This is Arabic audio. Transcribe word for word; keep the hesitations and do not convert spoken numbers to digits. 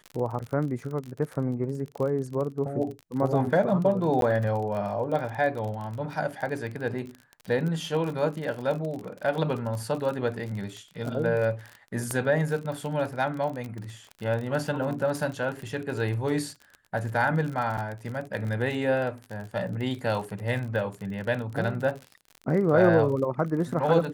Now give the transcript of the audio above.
هو حرفيًا بيشوفك بتفهم إنجليزي كويس برضه في هو في معظم هو فعلا المصطلحات برضو الأجنبية. هو يعني هو اقول لك على حاجه، هو عندهم حق في حاجه زي كده ليه؟ لان الشغل دلوقتي اغلبه، اغلب المنصات دلوقتي بقت انجليش، أيوه، ال- الزباين ذات نفسهم اللي هتتعامل معاهم انجليش. يعني مثلا لو انت طبعًا. مثلا شغال في شركه زي فويس، هتتعامل مع تيمات اجنبيه في, في امريكا او في الهند او في اليابان والكلام آه، ده. أيوه، أيوه، ولو حد بيشرح حاجة فلغه